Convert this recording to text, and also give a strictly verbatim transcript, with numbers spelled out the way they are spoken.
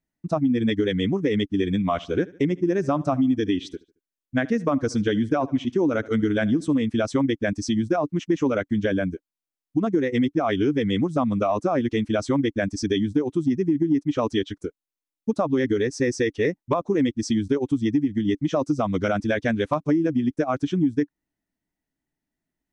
Tahminlerine göre memur ve emeklilerinin maaşları, emeklilere zam tahmini de değişti. Merkez Bankası'nca yüzde altmış iki olarak öngörülen yıl sonu enflasyon beklentisi yüzde altmış beş olarak güncellendi. Buna göre emekli aylığı ve memur zammında altı aylık enflasyon beklentisi de yüzde otuz yedi virgül yetmiş altıya çıktı. Bu tabloya göre S S K, Bağkur emeklisi yüzde otuz yedi virgül yetmiş altı zammı garantilerken refah payıyla birlikte artışın yüzde